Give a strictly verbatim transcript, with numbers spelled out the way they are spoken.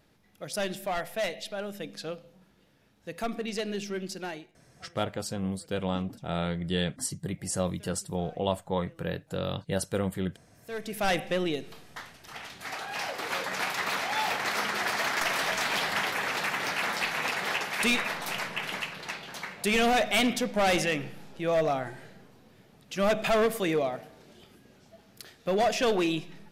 Or sounds far-fetched, but I don't think so. The companies in this room tonight. Sparkassen Münsterland, kde si pripísal víťazstvo Olaf Koy pred Jasperom Philipp. thirty-five billion. Do you, do you know how enterprising you all are? Do you know how powerful you are? But what shall we,